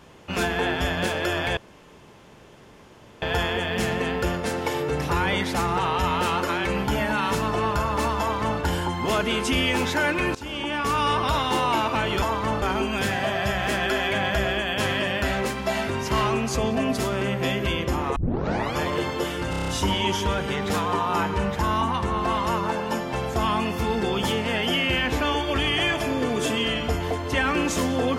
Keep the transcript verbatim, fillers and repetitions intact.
泰山呀，我的精神家园哎，苍松翠柏，溪水潺潺，仿佛夜夜收绿胡须，江苏。